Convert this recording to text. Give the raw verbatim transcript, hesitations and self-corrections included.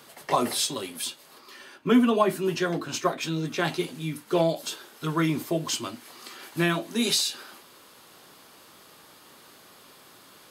both sleeves. Moving away from the general construction of the jacket, you've got the reinforcement. Now this